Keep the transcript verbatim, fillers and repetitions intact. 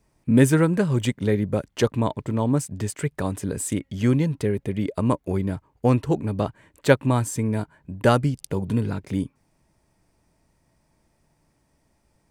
ꯃꯤꯖꯣꯔꯥꯝꯗ ꯍꯧꯖꯤꯛ ꯂꯩꯔꯤꯕ ꯆꯛꯃꯥ ꯑꯣꯇꯣꯅꯣꯃꯁ ꯗꯤꯁꯇ꯭ꯔꯤꯛ ꯀꯥꯎꯟꯁꯤꯜ ꯑꯁꯤ ꯌꯨꯅꯤꯌꯟ ꯇꯦꯔꯤꯇꯣꯔꯤ ꯑꯃ ꯑꯣꯏꯅ ꯑꯣꯟꯊꯣꯛꯅꯕ ꯆꯛꯃꯥꯁꯤꯡꯅ ꯗꯥꯕꯤ ꯇꯧꯗꯨꯅ ꯂꯥꯛꯂꯤ꯫